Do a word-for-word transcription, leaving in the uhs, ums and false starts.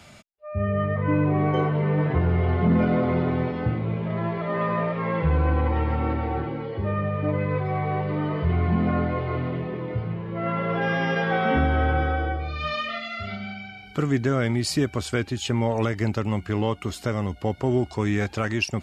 Prvi deo emisije posvetit ćemo legendarnom pilotu Stevanu Popovu, koji je tragično